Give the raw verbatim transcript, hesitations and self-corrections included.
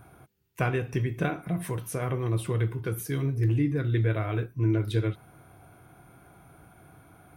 Tali attività rafforzarono la sua reputazione di leader liberale nella gerarchia.